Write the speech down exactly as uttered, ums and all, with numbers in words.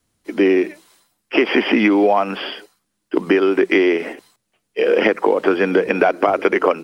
the K C C U wants to build a, a headquarters in the in that part of the country.